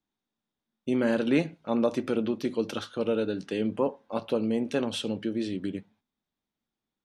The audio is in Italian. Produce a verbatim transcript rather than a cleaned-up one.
I merli, andati perduti col trascorrere del tempo, attualmente non sono più visibili.